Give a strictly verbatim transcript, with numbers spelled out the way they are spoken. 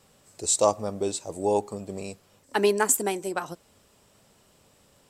The staff members have welcomed me. I mean, that's the main thing about